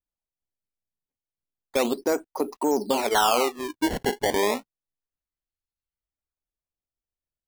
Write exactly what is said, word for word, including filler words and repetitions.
कब तक खुद को बहलाओगी इस तरह?